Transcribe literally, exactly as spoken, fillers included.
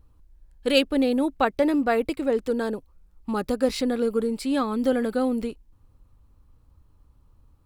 రేపు నేను పట్టణం బయటికి వెళ్తున్నాను, మత ఘర్షణల గురించి ఆందోళనగా ఉంది.